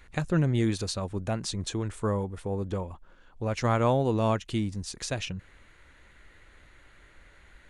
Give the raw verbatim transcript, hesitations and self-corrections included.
Catherine amused herself with dancing to and fro before the door, while I tried all the large keys in succession.